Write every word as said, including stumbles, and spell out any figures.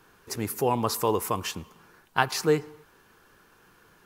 To me, form must follow function. Actually,